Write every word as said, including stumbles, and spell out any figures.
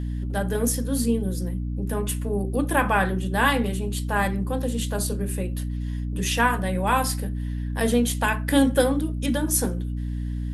da dança e dos hinos, né? Então, tipo, o trabalho de Daime, a gente tá, enquanto a gente tá sob o efeito do chá, da ayahuasca, a gente tá cantando e dançando.